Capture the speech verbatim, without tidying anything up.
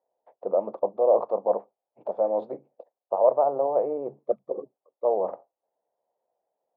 تبقى متقدّرة أكتر برّه، أنت فاهم قصدي؟ فحوار بقى اللي هو إيه، أنت بتقعد تدوّر.